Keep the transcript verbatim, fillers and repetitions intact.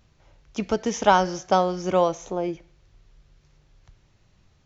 типа ты сразу стала взрослой